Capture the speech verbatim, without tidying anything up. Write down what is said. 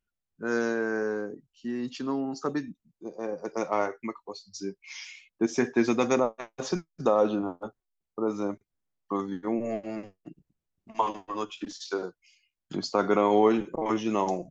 é, que a gente não sabe, é, é, é, como é que eu posso dizer, ter certeza da veracidade, né? Por exemplo, eu vi um, uma notícia no Instagram hoje, hoje não,